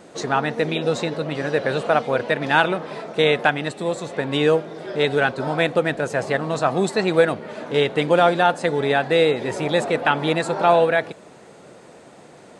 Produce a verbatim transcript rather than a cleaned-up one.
Aproximadamente mil doscientos millones de pesos para poder terminarlo, que también estuvo suspendido eh, durante un momento mientras se hacían unos ajustes y bueno, eh, tengo la, la seguridad de decirles que también es otra obra que